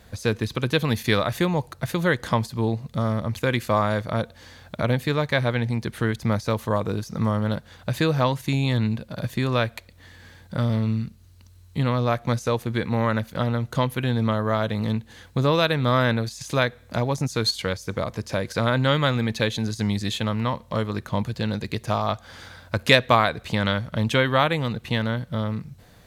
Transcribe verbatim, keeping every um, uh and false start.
I said this, but I definitely feel I feel more. I feel very comfortable. Uh, I'm thirty-five. I I don't feel like I have anything to prove to myself or others at the moment. I, I feel healthy, and I feel like, um, you know, I like myself a bit more, and, I, and I'm confident in my writing. And with all that in mind, I was just like, I wasn't so stressed about the takes. I know my limitations as a musician. I'm not overly competent at the guitar. I get by at the piano. I enjoy writing on the piano. Um,